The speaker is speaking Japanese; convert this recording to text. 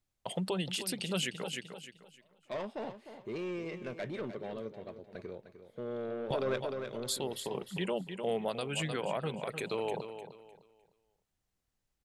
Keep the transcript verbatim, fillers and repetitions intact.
本当に実技の授業。ああ、えー、なんか理論とか学ぶとかとったけど、ほどね、ほどね、そうそう、理論を学ぶ授業はあるんだけど、